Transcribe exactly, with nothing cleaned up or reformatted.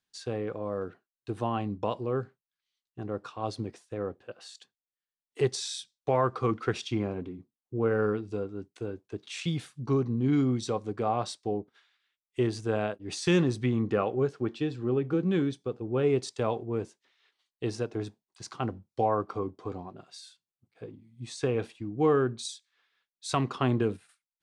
say, our divine butler and our cosmic therapist. It's barcode Christianity, where the, the, the, the chief good news of the gospel is that your sin is being dealt with, which is really good news, but the way it's dealt with is that there's this kind of barcode put on us. Okay, you say a few words, some kind of